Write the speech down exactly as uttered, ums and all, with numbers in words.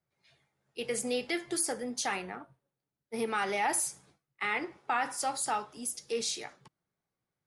It is native to southern China, the Himalayas, and parts of Southeast Asia.